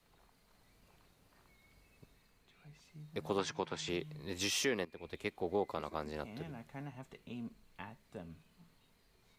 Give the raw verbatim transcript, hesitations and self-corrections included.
で、今年今年でじゅっしゅうねんってことで結構豪華な感じになってる。